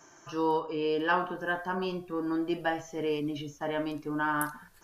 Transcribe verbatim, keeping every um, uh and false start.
e l'autotrattamento non debba essere necessariamente una